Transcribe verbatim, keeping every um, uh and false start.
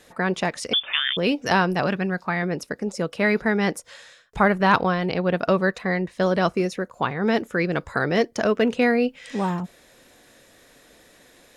background checks. Um, that would have been requirements for concealed carry permits. Part of that one, it would have overturned Philadelphia's requirement for even a permit to open carry. Wow.